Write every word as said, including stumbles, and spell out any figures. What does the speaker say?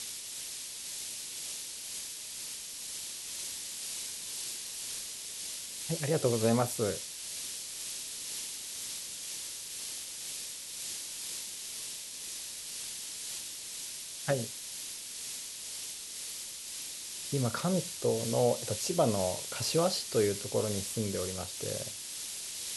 はい、ありがとうございます。はい。今、関東の、えっと、千葉の柏市というところに住んでおりまして、